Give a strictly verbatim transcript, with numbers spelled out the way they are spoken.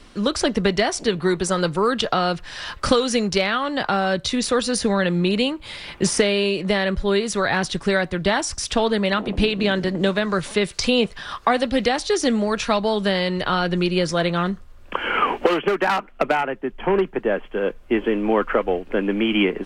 looks like the Podesta Group is on the verge of closing down. Uh, two sources who were in a meeting say that employees were asked to clear out their desks, told they may not be paid beyond November fifteenth. Are the Podestas in more trouble than uh, the media is letting on? Well, there's no doubt about it that Tony Podesta is in more trouble than the media is